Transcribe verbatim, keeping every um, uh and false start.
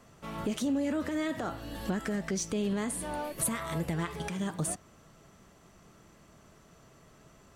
焼き芋やろうかなとワクワクしています。さあ、あなたはいかがお過ごし